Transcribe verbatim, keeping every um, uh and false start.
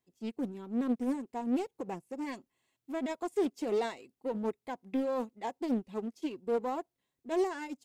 vị trí của nhóm năm thứ hạng cao nhất của bảng xếp hạng và đã có sự trở lại của một cặp duo đã từng thống trị Billboard. Đó là ai